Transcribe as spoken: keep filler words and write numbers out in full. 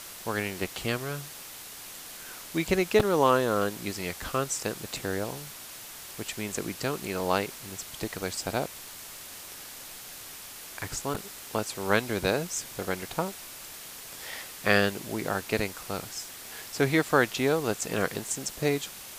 We're going to need a camera. We can again rely on using a constant material, which means that we don't need a light in this particular setup. Excellent. Let's render this with the render top. And we are getting close. So here for our geo, let's in our instance page,